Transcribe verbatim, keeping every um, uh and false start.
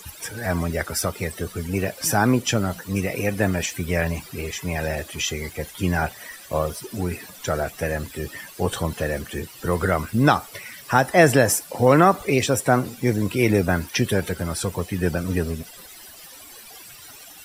elmondják a szakértők, hogy mire számítsanak, mire érdemes figyelni, és milyen lehetőségeket kínál az új családteremtő, otthonteremtő program. Na, hát ez lesz holnap, és aztán jövünk élőben, csütörtökön a szokott időben, ugyanúgy